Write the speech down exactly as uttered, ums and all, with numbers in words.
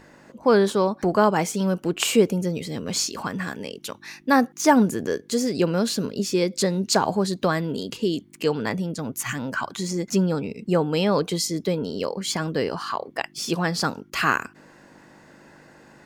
或者说不告白是因为不确定这女生有没有喜欢他的那一种。那这样子的就是有没有什么一些征兆或是端倪可以给我们男听众参考，就是金牛女有没有就是对你有相对有好感，喜欢上他。